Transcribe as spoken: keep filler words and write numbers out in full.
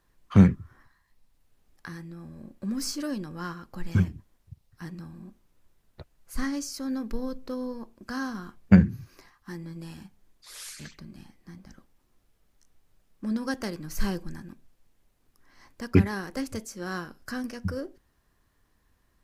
はい。あの面白いのはこれ、はい。あの最初の冒頭が、はい。あのね、えっとね、なんだろう、物語の最後なの。だかえ、ら私たちは観客